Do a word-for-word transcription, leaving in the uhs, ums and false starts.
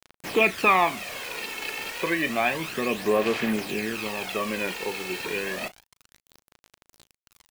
Got some three knights, got our brothers in this area that are dominant over this area.